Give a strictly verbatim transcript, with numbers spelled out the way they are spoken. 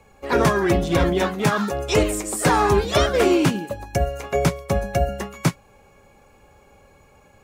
An orange, yum, yum, yum. It's so yummy!